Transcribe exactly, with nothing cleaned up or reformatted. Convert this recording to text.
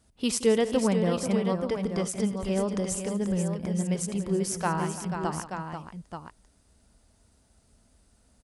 He stood at the window and looked at the distant pale disk of the moon in the misty blue sky and thought.